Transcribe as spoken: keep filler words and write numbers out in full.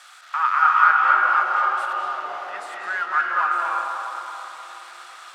I, I, I know I post on Instagram, I know I